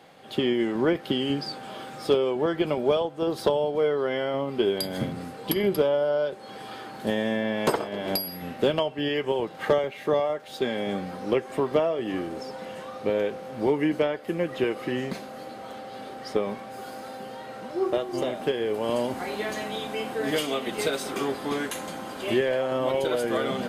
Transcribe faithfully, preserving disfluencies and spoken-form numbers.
To Ricky's. So we're gonna weld this all the way around and do that, and then I'll be able to crush rocks and look for values. But we'll be back in a jiffy. So that's okay. Well, are you gonna need me for? You gonna let me test it real quick? Yeah. I'll test right on it.